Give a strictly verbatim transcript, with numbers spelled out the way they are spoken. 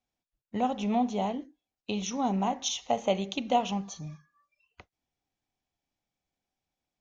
Lors du mondial, il joue un match face à l'équipe d'Argentine.